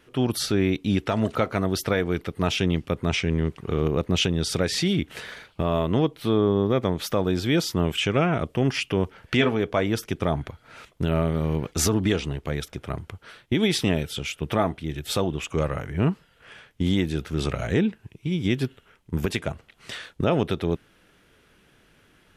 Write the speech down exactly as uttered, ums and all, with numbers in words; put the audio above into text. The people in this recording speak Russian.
Турции и тому, как она выстраивает отношения по отношению, отношения с Россией. Ну вот, да, там стало известно вчера о том, что первые поездки Трампа, зарубежные поездки Трампа. И выясняется, что Трамп едет в Саудовскую Аравию, едет в Израиль и едет в Ватикан. Да, вот это вот